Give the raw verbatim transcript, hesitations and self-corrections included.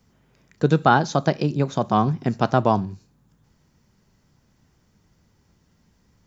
Ketupat Salted Egg Yolk Sotong and Prata Bomb